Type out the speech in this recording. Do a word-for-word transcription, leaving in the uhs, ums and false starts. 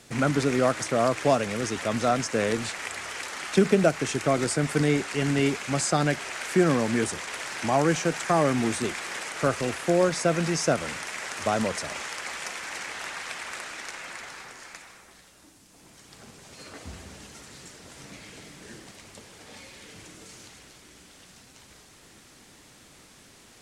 The members of the orchestra are applauding him as he comes on stage to conduct the Chicago Symphony in the Masonic funeral music, Maurische Trauermusik, Köchel four seventy-seven by Mozart.